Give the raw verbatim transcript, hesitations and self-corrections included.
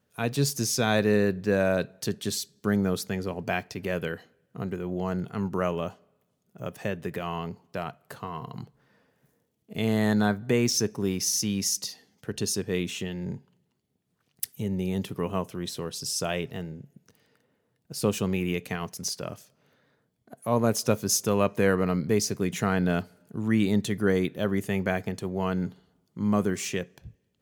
I just decided uh, to just bring those things all back together under the one umbrella of head the gong dot com. And I've basically ceased participation in the Integral Health Resources site and social media accounts and stuff. All that stuff is still up there, but I'm basically trying to reintegrate everything back into one mothership